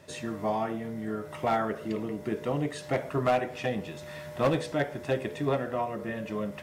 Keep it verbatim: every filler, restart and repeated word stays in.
your volume, your clarity a little bit. Don't expect dramatic changes. Don't expect to take a two hundred dollar banjo and